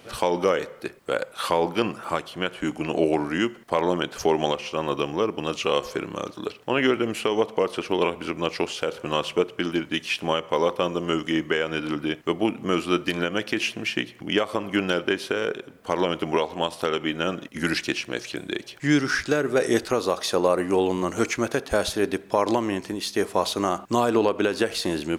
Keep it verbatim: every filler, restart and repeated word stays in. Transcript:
xalqa aiddir və xalqın hakimiyyət hüququnu oğurlayıb parlamenti formalaşdıran adamlar buna cavab verməlidirlər. Ona görə də Müsavat Partiyası olaraq biz buna çox sərt münasibət bildirdik. İctimai Palatanın da mövqeyi bəyan edildi və bu mövzuda dinləmə keçirmişik. Yaxın günlərdə isə parlamentin buraxılması tələbi ilə yürüş keçirmək fikrindəyik. Yürüşlər və etiraz aksiyaları yolundan hökumətə təsir edib parlamentin istifasına nail ola biləcəksinizmi?